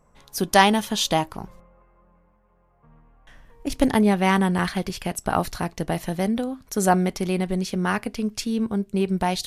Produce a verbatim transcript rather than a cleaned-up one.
zu deiner Verstärkung. Ich bin Anja Werner, Nachhaltigkeitsbeauftragte bei Verwendo. Zusammen mit Helene bin ich im Marketing-Team und nebenbei